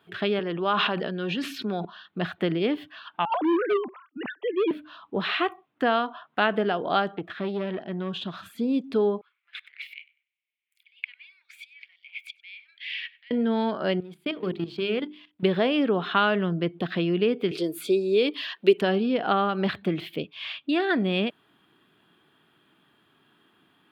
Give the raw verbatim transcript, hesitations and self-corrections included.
تخيل الواحد أنه جسمه مختلف، عمره مختلف، وحتى بعد الأوقات بتخيل أنه شخصيته مختلفة. اللي كمان مثير للاهتمام أنه النساء والرجال بغيروا حالهم بالتخيلات الجنسية بطريقة مختلفة. يعني